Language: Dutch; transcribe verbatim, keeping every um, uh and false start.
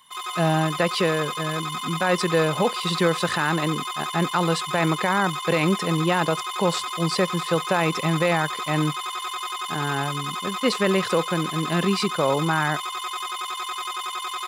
Uh, dat je uh, buiten de hokjes durft te gaan en, uh, en alles bij elkaar brengt. En ja, dat kost ontzettend veel tijd en werk. En uh, het is wellicht ook een, een, een risico, maar